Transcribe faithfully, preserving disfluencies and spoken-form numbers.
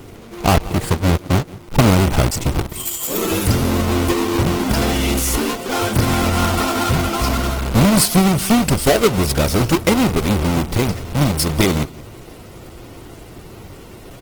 आपकी खिदमत में हमारी हाजिरी होगी। Please feel free to forward this ghazal to anybody who you think needs a daily